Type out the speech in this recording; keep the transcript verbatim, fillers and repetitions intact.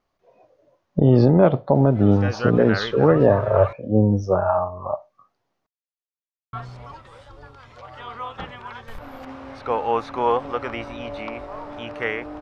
Yezmer Tom ad yemmeslay s waya ɣef yinẓaḍ. Let's go old school. Look at these E G, E K.